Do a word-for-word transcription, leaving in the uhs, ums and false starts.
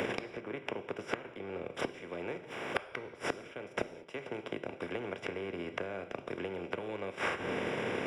если говорить про ПТЦР именно в случае войны, то совершенствованием техники, там, появлением артиллерии, да, там, появлением дронов,